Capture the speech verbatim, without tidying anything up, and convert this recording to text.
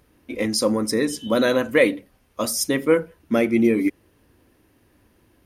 And someone says, "Banana bread," a sniffer might be near you.